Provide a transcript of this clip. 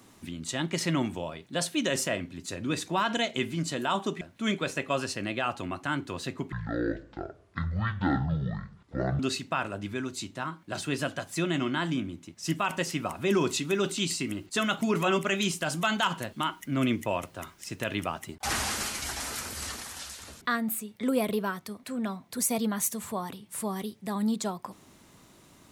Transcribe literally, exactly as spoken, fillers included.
vince anche se non vuoi. La sfida è semplice, due squadre e vince l'auto più... Tu in queste cose sei negato, ma tanto sei copiato e guida lui. Quando si parla di velocità, la sua esaltazione non ha limiti. Si parte e si va, veloci, velocissimi. C'è una curva non prevista, sbandate. Ma non importa, siete arrivati. Anzi, lui è arrivato, tu no. Tu sei rimasto fuori, fuori da ogni gioco.